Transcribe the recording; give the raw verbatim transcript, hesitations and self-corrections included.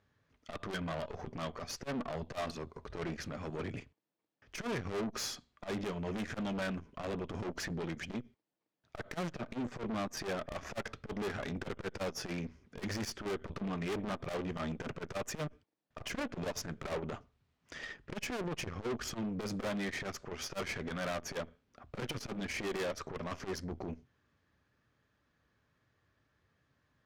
A tu je malá ochutnávka z tém a otázok, o ktorých sme hovorili. Čo je hoax a ide o nový fenomén, alebo to hoaxy boli vždy? A každá informácia a fakt podlieha interpretácii, existuje potom len jedna pravdivá interpretácia? A čo je to vlastne pravda? Prečo je voči hoaxom bezbrannejšia skôr staršia generácia? A prečo sa dnes šíria skôr na Facebooku?